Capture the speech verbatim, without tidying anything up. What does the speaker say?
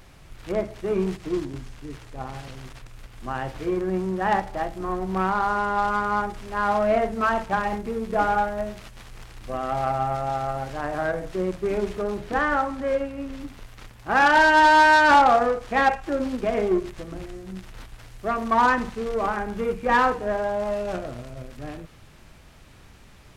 It seemed to disguise my feelings at that moment. Now is my time to die. But I heard the bugle sounding. Our captain gave command. From arms to arms he shouted. And